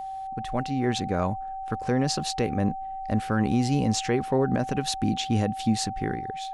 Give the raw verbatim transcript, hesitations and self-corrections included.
But twenty years ago, for clearness of statement and for an easy and straightforward method of speech, he had few superiors.